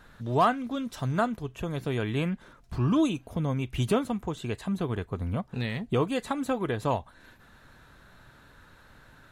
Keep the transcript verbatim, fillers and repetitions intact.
무안군 전남도청에서 열린 블루 이코노미 비전 선포식에 참석을 했거든요. 네. 여기에 참석을 해서